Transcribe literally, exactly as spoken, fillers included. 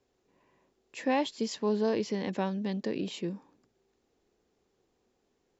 thrash disposal is an environmental issue